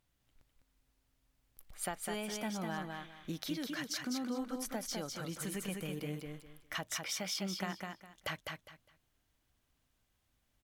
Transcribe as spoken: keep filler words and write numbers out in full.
撮影したのは生きる家畜の動物たちを撮り続けている家畜写真家タクタク。